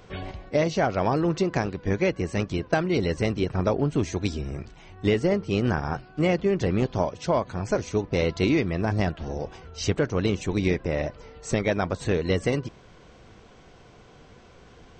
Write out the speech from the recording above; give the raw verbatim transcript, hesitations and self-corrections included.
Asia Rawan Longjin Kang Pyoge Desangi Tamli Lezendi Tanda Unzu Shugyin. Lezendi Na, Nedun Remito, Cho Kansar Shugbe, Jayu Menalanto, Shipra Jolin Shugye, Senga number two, Lezendi.